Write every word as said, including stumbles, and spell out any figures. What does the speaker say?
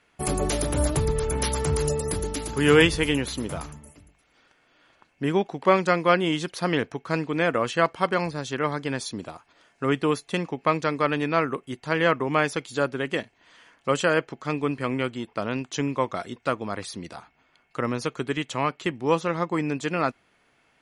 브이오에이 세계뉴스입니다. 미국 국방장관이 이십삼일 북한군의 러시아 파병 사실을 확인했습니다. 로이드 오스틴 국방장관은 이날 로, 이탈리아 로마에서 기자들에게 러시아에 북한군 병력이 있다는 증거가 있다고 말했습니다. 그러면서 그들이 정확히 무엇을 하고 있는지는